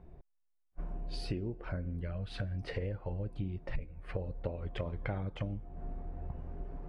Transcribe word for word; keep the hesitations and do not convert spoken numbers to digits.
小朋友尚且可以停課待在家中